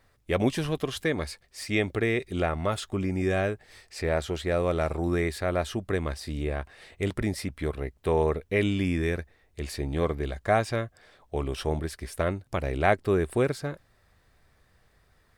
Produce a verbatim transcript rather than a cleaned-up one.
y a muchos otros temas. Siempre la masculinidad se ha asociado a la rudeza, a la supremacía, el principio rector, el líder, el señor de la casa o los hombres que están para el acto de fuerza.